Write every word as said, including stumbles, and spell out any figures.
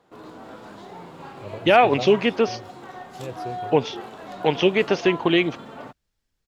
Ja, und so geht es, und, und so geht es den Kollegen